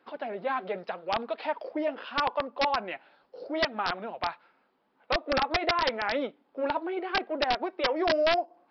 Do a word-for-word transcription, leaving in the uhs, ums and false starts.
เข้าใจเลยยากเย็นจังวะมันก็แค่เคลี้ยงข้าวก้อนๆเนี่ยเคลี้ยงมามึงนึกออกปะแล้วกูรับไม่ได้ไงกูรับไม่ได้กูแดกก๋วยเตี๋ยวอยู่